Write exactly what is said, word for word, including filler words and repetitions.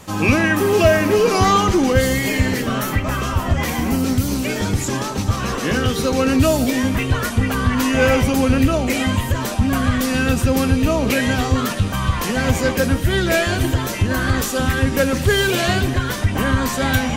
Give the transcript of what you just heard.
Leave Lane all the way. Yes, I wanna know. Yes, I wanna know. Yes, I wanna know right now. Yes, I got a feeling. Yes, I got a feeling. Yes, I